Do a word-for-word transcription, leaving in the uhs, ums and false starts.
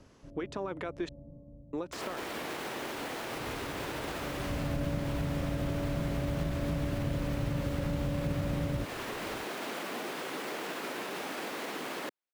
Wait till I've got this. Let's start.